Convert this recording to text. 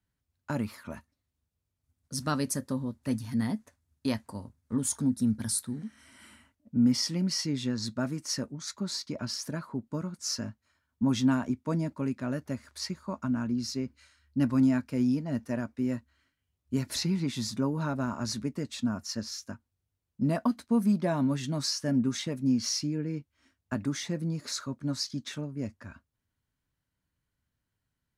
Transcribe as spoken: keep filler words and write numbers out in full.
A rychle. Zbavit se toho teď hned, jako lusknutím prstů? Myslím si, že zbavit se úzkosti a strachu po roce, možná i po několika letech psychoanalýzy nebo nějaké jiné terapie, je příliš zdlouhavá a zbytečná cesta. Neodpovídá možnostem duševní síly a duševních schopností člověka.